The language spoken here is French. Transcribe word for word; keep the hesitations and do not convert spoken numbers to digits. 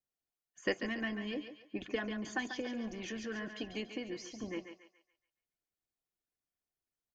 Cette même année, il termine cinquième des Jeux olympiques d'été de Sydney.